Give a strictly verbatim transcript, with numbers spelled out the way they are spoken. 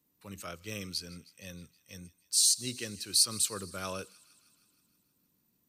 twenty-five games and, and, and sneak into some sort of ballot